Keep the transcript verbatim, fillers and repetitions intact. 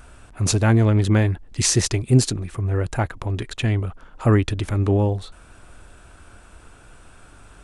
and Sir Daniel and his men, desisting instantly from their attack upon Dick's chamber, hurried to defend the walls.